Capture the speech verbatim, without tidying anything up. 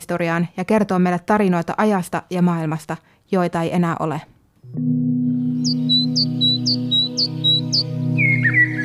historiaan ja kertoo meille tarinoita ajasta ja maailmasta, joita ei enää ole.